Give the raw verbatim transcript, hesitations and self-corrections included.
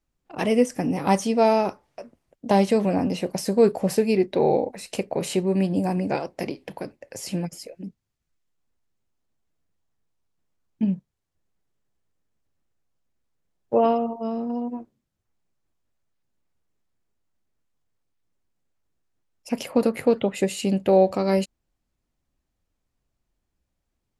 あれですかね、味は大丈夫なんでしょうか？すごい濃すぎると結構渋み、苦みがあったりとかしますよね。うん。わー、先ほど京都出身とお伺いし